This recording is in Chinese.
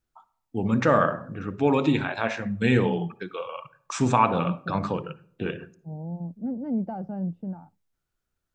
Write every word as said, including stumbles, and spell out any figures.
我们这儿就是波罗的海，它是没有这个出发的港口的。对，哦，那那你打算去哪儿？